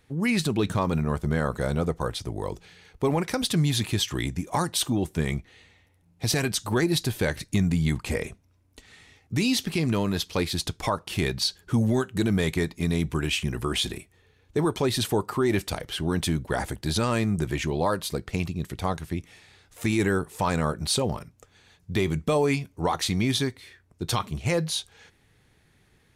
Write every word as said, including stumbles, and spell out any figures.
reasonably common in North America and other parts of the world. But when it comes to music history, the art school thing has had its greatest effect in the U K. These became known as places to park kids who weren't going to make it in a British university. They were places for creative types who were into graphic design, the visual arts like painting and photography, theater, fine art, and so on. David Bowie, Roxy Music, the Talking Heads.